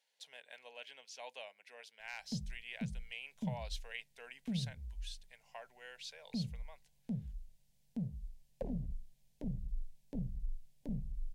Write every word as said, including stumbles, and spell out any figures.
Ultimate and The Legend of Zelda Majora's Mask three D as the main cause for a thirty percent boost in hardware sales for the month.